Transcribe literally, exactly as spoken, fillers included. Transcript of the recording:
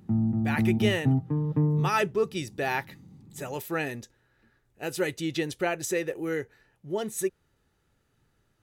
Back again. MyBookie's back. Tell a friend. That's right, D Gen's proud to say that we're once again